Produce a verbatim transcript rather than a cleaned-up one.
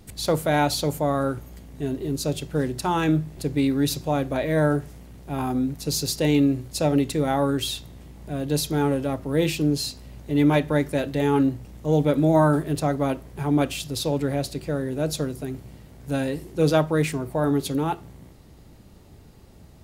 so fast, so far, in, in such a period of time, to be resupplied by air, um, to sustain seventy-two hours uh, dismounted operations. And you might break that down a little bit more and talk about how much the soldier has to carry or that sort of thing. The, those operational requirements are not